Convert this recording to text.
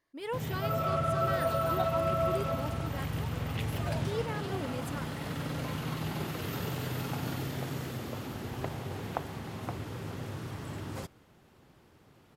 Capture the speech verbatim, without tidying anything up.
मेरो शयन कक्षमा यो अनुकूलित वस्तु राख्नु कति राम्रो हुनेछ।